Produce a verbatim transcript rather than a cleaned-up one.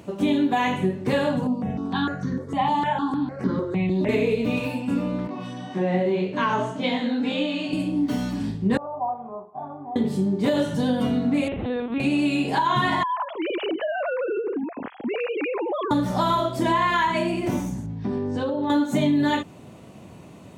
Looking back to go up to town, lovely lady, pretty as can be. No one will mention, just a mystery. I once or twice, so once in a